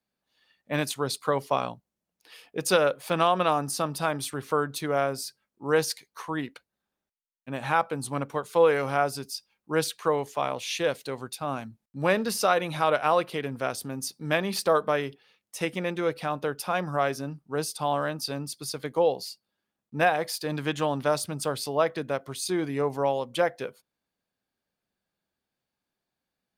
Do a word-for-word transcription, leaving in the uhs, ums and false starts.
and its risk profile. It's a phenomenon sometimes referred to as risk creep, and it happens when a portfolio has its risk profile shift over time. When deciding how to allocate investments, many start by taking into account their time horizon, risk tolerance, and specific goals. Next, individual investments are selected that pursue the overall objective.